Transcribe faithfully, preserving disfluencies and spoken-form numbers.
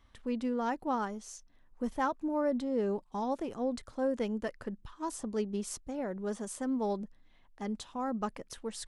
We do likewise. Without more ado, all the old clothing that could possibly be spared was assembled, and tar buckets were